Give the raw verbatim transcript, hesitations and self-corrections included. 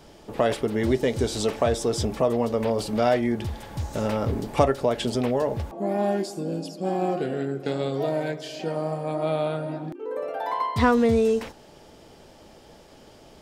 The price would be, we think this is a priceless and probably one of the most valued um, putter collections in the world. Priceless putter collection. How many